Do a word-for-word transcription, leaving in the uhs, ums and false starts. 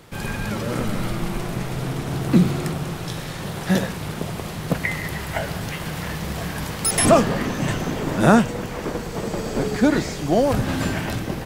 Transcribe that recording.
Huh? I could have sworn.